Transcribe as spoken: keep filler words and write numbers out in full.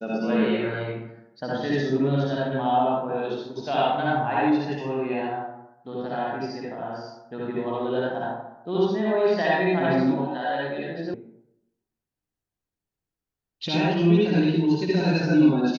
तत्व ये है सबसे शुरू में उसने अपने माँ बाप को, उसका अपना भाई उसे छोड़ गया दोथराकिस के पास, जो कि बहुत गलत था, तो उसने वही सैक्रिफाइस को बताया कि चाहे जो भी था लेकिन उसके साथ ऐसा नहीं होना चाहिए।